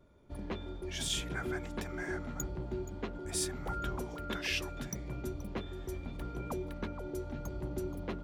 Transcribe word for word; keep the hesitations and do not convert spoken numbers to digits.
Je suis la vanité même, et c'est mon tour de chanter.